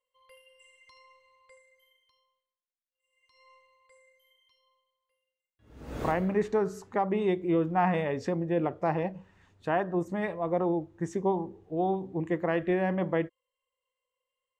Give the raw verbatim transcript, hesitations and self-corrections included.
prime ministers का भी एक योजना है ऐसे मुझे लगता है, शायद उसमें अगर वो किसी को वो उनके क्राइटेरिया में बैठ